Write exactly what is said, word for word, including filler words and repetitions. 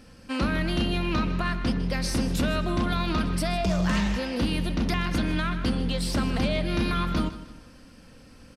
Money in my pocket, got some trouble on my tail. I can hear the dice knocking, guess I'm heading off the